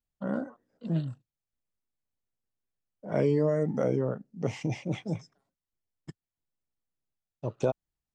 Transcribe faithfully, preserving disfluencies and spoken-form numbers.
آه، أيوه، أيوه. طب